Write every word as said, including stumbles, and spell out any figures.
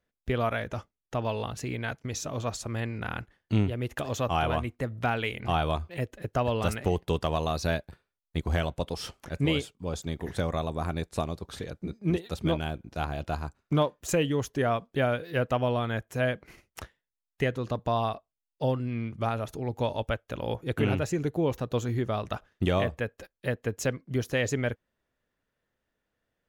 pilareita tavallaan siinä, että missä osassa mennään mm. ja mitkä osat tulee niiden väliin. Aivan. Et, et tavallaan tästä puuttuu tavallaan se niin kuin helpotus, että niin, voisi vois niin kuin seurailla vähän niitä sanotuksia, että nyt, niin, nyt tässä no, mennään tähän ja tähän. No se just, ja, ja, ja tavallaan, että se tietyllä tapaa on vähän sellaista ulko-opettelua, ja kyllähän mm. tämä silti kuulostaa tosi hyvältä, että et, et, et se, just se esimerkki,